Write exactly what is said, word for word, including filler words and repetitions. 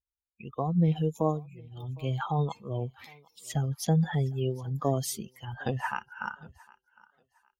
如果未去過元朗嘅康樂路，就真係要搵個時間去行下。